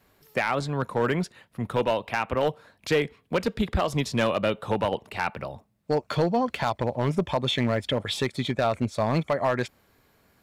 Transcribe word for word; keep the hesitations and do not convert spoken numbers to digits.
thousand recordings from Cobalt Capital. Jay, what do Peak Pals need to know about Cobalt Capital? Well, Cobalt Capital owns the publishing rights to over sixty-two thousand songs by artists